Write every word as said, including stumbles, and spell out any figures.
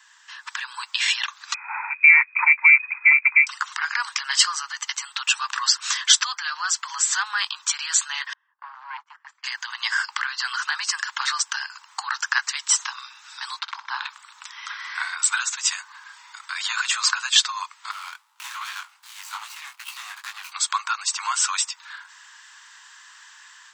в прямой эфир. Программа для начала задать один и тот же вопрос. Что для вас было самое интересное в этих исследованиях, проведенных на митингах? Пожалуйста, коротко ответьте, там, минуту-полторы. Здравствуйте. Я хочу сказать, что первое и самое сильное впечатление, это, конечно, спонтанность и массовость.